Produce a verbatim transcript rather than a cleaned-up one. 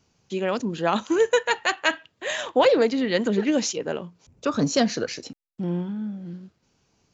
一个人，我怎么知道？我以为就是人总是热血的咯，就很现实的事情。嗯，